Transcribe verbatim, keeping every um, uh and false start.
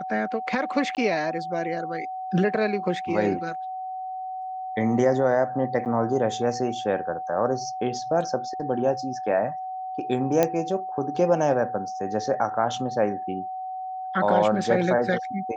बताया तो खैर खुश किया यार इस बार यार भाई। लिटरली खुश किया इस वही, बार। इंडिया जो है अपनी टेक्नोलॉजी रशिया से ही शेयर करता है। और इस इस बार सबसे बढ़िया चीज क्या है कि इंडिया के जो खुद के बनाए वेपन्स थे, जैसे आकाश मिसाइल थी आकाश और जेट मिसाइल फाइटर्स एग्जैक्टली।